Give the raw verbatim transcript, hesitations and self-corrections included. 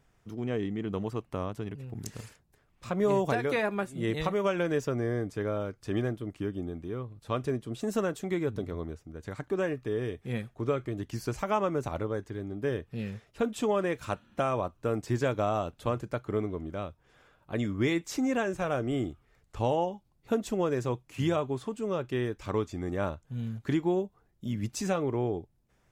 누구냐의 의미를 넘어섰다. 저는 이렇게 음. 봅니다. 파묘 예, 관련 한 말씀, 예, 예. 파묘 관련해서는 제가 재미난 좀 기억이 있는데요. 저한테는 좀 신선한 충격이었던 음. 경험이었습니다. 제가 학교 다닐 때 예. 고등학교 이제 기숙사 사감하면서 아르바이트를 했는데 예. 현충원에 갔다 왔던 제자가 저한테 딱 그러는 겁니다. 아니 왜 친일한 사람이 더 현충원에서 귀하고 소중하게 다뤄지느냐. 음. 그리고 이 위치상으로